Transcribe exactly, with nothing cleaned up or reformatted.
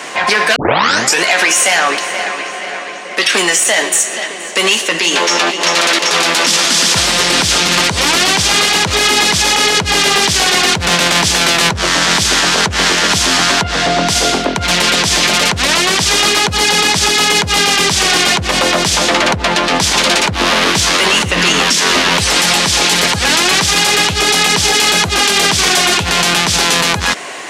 Your guns in every sound, between the synths, beneath the beat. Beneath the beat.